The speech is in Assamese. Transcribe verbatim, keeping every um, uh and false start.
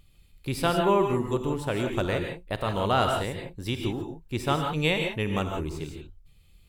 কিষাণগড় দুৰ্গটোৰ চাৰিওফালে এটা নলা আছে যিটো কিষাণ সিঙে নিৰ্মাণ কৰিছিল।